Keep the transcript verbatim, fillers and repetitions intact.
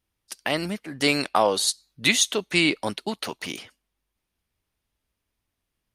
Ein Mittelding aus Dystopie und Utopie.